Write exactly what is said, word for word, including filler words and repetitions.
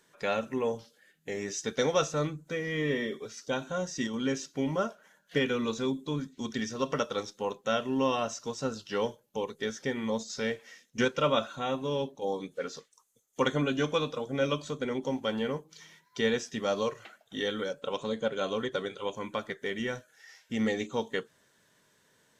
Carlos, este, tengo bastante pues, cajas y una espuma, pero los he utu- utilizado para transportar las cosas yo, porque es que no sé, yo he trabajado con personas, por ejemplo, yo cuando trabajé en el Oxxo tenía un compañero que era estibador y él eh, trabajó de cargador y también trabajó en paquetería y me dijo que